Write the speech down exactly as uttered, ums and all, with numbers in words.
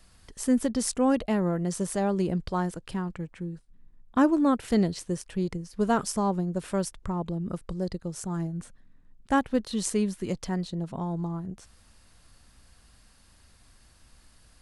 since a destroyed error necessarily implies a counter-truth. I will not finish this treatise without solving the first problem of political science, that which receives the attention of all minds.